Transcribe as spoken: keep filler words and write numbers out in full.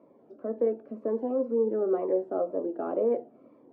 perfect, because sometimes we need to remind ourselves that we got it,